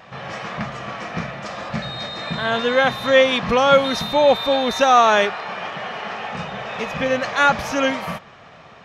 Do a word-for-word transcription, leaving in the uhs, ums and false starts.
And the referee blows for full time. It's been an absolute